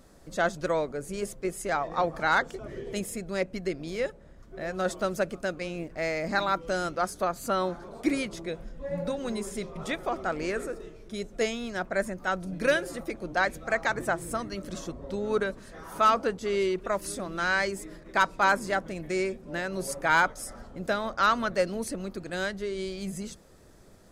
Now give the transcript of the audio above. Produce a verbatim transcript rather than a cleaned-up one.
As drogas, em especial ao crack, tem sido uma epidemia. É, nós estamos aqui também é, relatando a situação crítica do município de Fortaleza, que tem apresentado grandes dificuldades, precarização da infraestrutura, falta de profissionais capazes de atender, né, nos C A Ps. Então, há uma denúncia muito grande e existe